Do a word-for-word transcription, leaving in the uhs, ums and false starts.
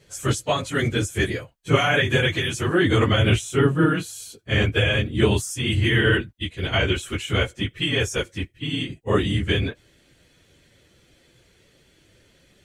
for sponsoring this video. To add a dedicated server, you go to manage servers, and then you'll see here you can either switch to F T P, S F T P, or even